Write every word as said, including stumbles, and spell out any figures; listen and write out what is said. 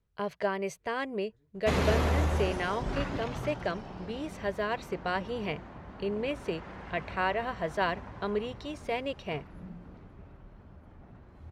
अफ़गानिस्तान में गठबंधन सेनाओं के कम से कम बीस हजार सिपाही हैं, इनमें से अठारह हजार अमरीकी सैनिक हैं।